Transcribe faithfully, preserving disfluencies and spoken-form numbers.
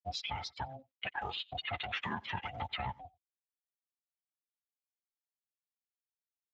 Dienstleistung, die kostenlos verwendet werden.